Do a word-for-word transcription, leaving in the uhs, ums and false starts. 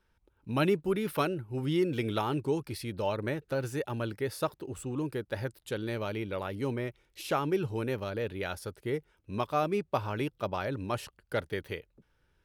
منی پوری فن ہویین لینگلان کو کسی دور میں طرز عمل کے سخت اصولوں کے تحت چلنے والی لڑائیوں میں شامل ہونے والے ریاست کے مقامی پہاڑی قبائل مشق کرتے تھے۔